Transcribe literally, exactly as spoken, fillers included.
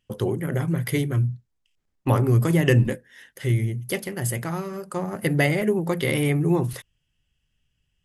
độ tuổi nào đó mà khi mà mọi người có gia đình á, thì chắc chắn là sẽ có có em bé đúng không, có trẻ em đúng không.